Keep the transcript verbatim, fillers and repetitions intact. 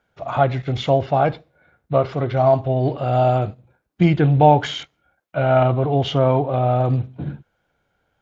hydrogen sulfide, but for example, uh, peat and bogs, uh, but also um,